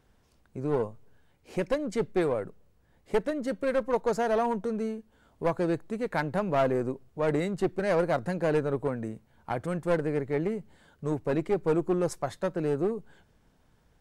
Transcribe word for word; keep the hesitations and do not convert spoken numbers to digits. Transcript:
ఇదిగో హితం చెప్పేవాడు. హితం చెప్పేటప్పుడు ఒక్కోసారి ఎలా ఉంటుంది, ఒక వ్యక్తికి కంఠం బాలేదు, వాడు ఏం చెప్పినా ఎవరికి అర్థం కాలేదు అనుకోండి, అటువంటి వాడి దగ్గరికి వెళ్ళి నువ్వు పలికే పలుకుల్లో స్పష్టత లేదు,